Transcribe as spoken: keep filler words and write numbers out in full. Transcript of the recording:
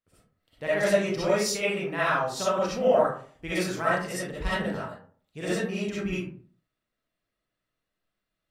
Dekker said he enjoys skating now so much more because his rent isn't dependent on it. He doesn't need to be